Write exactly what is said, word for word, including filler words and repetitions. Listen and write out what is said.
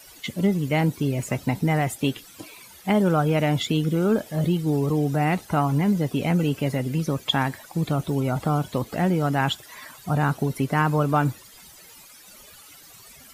és röviden té eszeknek nevezték. Erről a jelenségről Rigó Róbert, a Nemzeti Emlékezet Bizottság kutatója tartott előadást a Rákóczi táborban.